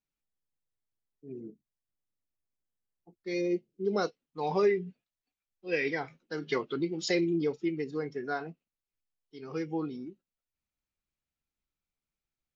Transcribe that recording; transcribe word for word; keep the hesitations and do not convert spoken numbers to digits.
Ừ, ok, nhưng mà nó hơi hơi ấy nhỉ, tại vì kiểu Tuấn Đi cũng xem nhiều phim về du hành thời gian ấy thì nó hơi vô lý.